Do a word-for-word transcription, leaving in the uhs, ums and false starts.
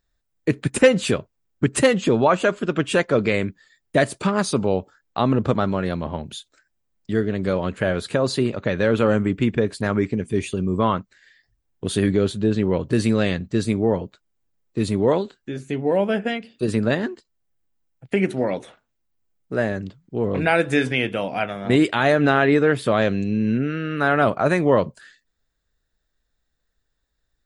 It's potential. Potential. Watch out for the Pacheco game. That's possible. I'm going to put my money on Mahomes. You're going to go on Travis Kelce. Okay, there's our M V P picks. Now we can officially move on. We'll see who goes to Disney World. Disneyland. Disney World. Disney World? Disney World, I think. Disneyland? I think it's World. Land. World. I'm not a Disney adult. I don't know. Me, I am not either, so I am, I don't know. I think World.